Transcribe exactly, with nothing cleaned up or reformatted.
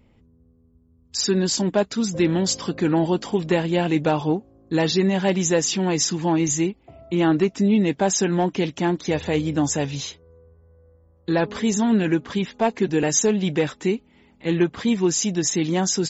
Ce ne sont pas tous des monstres que l'on retrouve derrière les barreaux, la généralisation est souvent aisée, et un détenu n'est pas seulement quelqu'un qui a failli dans sa vie. La prison ne le prive pas que de la seule liberté, elle le prive aussi de ses liens sociaux.